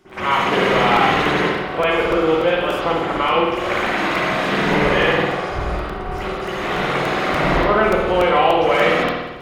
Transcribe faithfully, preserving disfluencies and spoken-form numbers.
After uh, playing with it a little bit, let some come out. We're going to deploy it all the way.